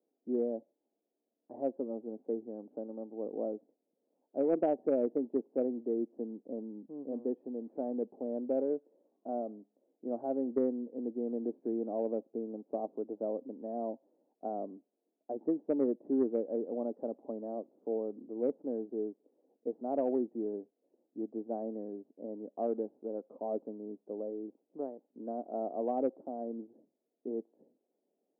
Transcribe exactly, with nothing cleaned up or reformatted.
Yeah. I had something I was going to say here. I'm trying to remember what it was. I went back to, I think, just setting dates and, and mm-hmm. ambition and trying to plan better. Um, you know, having been in the game industry and all of us being in software development now, um, I think some of it, too, is I, I want to kind of point out for the listeners is it's not always your your designers and your artists that are causing these delays. Right. Not, uh, a lot of times it's